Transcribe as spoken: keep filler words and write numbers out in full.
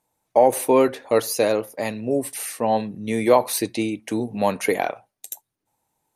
offered herself and moved from New York City to Montreal.